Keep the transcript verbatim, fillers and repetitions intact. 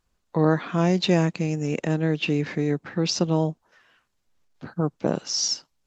or hijacking the energy for your personal purpose.